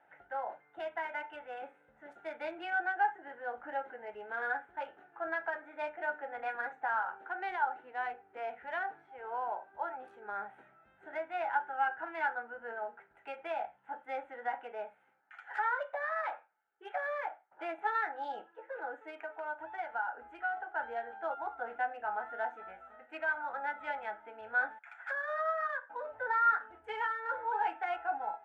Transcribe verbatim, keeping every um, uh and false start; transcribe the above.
と携帯だけです。そして電流を流す部分を黒く塗ります。はい、こんな感じで黒く塗れました。カメラを開いてフラッシュをオンにします。それであとはカメラの部分をくっつけて撮影するだけです。あー、痛い痛い。でさらに皮膚の薄いところ、例えば内側とかでやるともっと痛みが増すらしいです。内側も同じようにやってみます。あー、ほんとだ、内側の方が痛いかも。